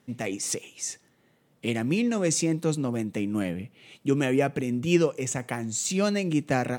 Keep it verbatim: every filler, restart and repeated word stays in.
noventa y seis. Era mil novecientos noventa y nueve. Yo me había aprendido esa canción en guitarra